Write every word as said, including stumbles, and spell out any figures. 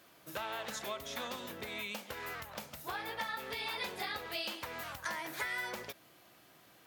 That is what you'll be. What about Finn and Dumpy? I'm happy.